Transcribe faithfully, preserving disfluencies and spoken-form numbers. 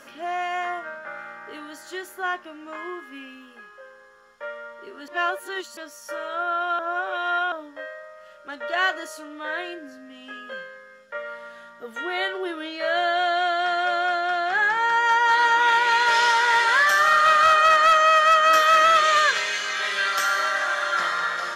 hair. It was just like a movie. It was about such a soul. My God, this reminds me of when we were young.